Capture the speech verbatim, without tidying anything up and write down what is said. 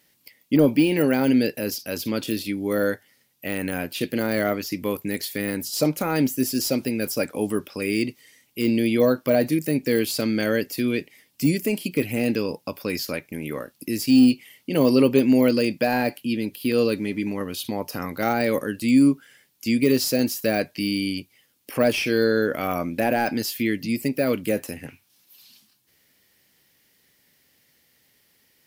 you know, being around him as as much as you were, and uh, Chip and I are obviously both Knicks fans. Sometimes this is something that's like overplayed in New York, but I do think there's some merit to it. Do you think he could handle a place like New York? Is he, you know, a little bit more laid back, even keel, like maybe more of a small town guy, or, or do you do you get a sense that the pressure, um, that atmosphere, do you think that would get to him?